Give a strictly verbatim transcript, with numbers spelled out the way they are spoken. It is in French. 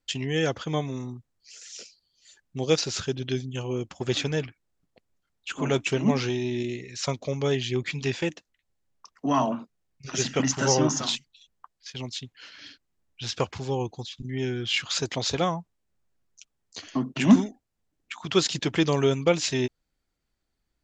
continuer. Après, moi, mon, mon rêve, ça serait de devenir euh, professionnel. Du coup, là, actuellement, Ok. j'ai cinq combats et j'ai aucune défaite. Waouh. Donc, Ça, c'est j'espère pouvoir félicitations, euh, ça. continuer. C'est gentil. J'espère pouvoir euh, continuer euh, sur cette lancée-là, hein. Ok. Du coup, du coup, toi, ce qui te plaît dans le handball, c'est